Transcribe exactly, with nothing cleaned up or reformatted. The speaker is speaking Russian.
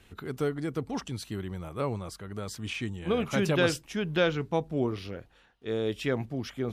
Это где-то пушкинские времена, да, у нас, когда освещение... Ну, хотя чуть, бы... даже, чуть даже попозже, э, чем Пушкин.